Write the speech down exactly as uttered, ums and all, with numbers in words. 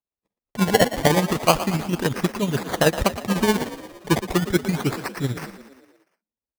Diese Abteilung befasste sich mit der Entwicklung des Zweitaktenmodells des Princeton Systems.